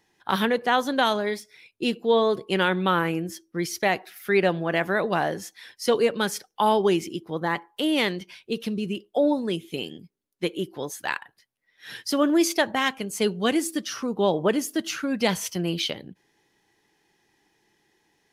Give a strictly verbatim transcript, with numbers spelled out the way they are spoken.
one hundred thousand dollars equaled in our minds, respect, freedom, whatever it was. So it must always equal that. And it can be the only thing that equals that. So when we step back and say, what is the true goal? What is the true destination?